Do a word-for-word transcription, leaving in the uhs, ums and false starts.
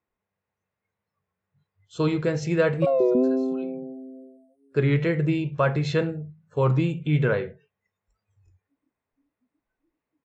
So you can see that we successfully created the partition for the E drive.